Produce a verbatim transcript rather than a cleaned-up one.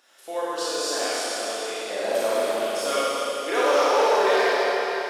four percent snaps. Yeah, that's right. So we don't want to overreact.